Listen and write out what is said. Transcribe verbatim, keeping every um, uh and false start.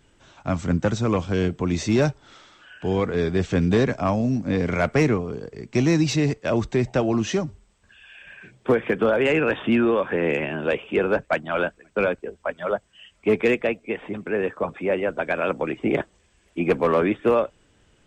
a enfrentarse a los eh, policías por eh, defender a un eh, rapero. ¿Qué le dice a usted esta evolución? Pues que todavía hay residuos eh, en la izquierda española, en la izquierda española, que cree que hay que siempre desconfiar y atacar a la policía. Y que por lo visto